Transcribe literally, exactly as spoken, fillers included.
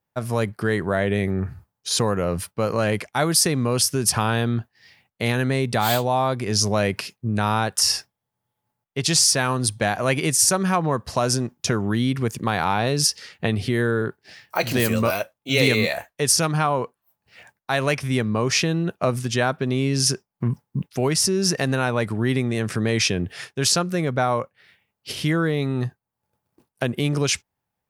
have like great writing, sort of, but like I would say most of the time anime dialogue is like not, it just sounds bad. Like it's somehow more pleasant to read with my eyes and hear. I can feel emo- that. Yeah, yeah, yeah. It's somehow, I like the emotion of the Japanese voices, and then I like reading the information. There's something about hearing an English